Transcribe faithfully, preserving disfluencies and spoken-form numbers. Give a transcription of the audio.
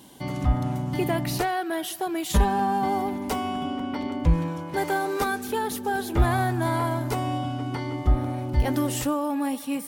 Κοίταξέ με στο μισό, με τα μάτια σπασμένα, κι αν το σώμα έχει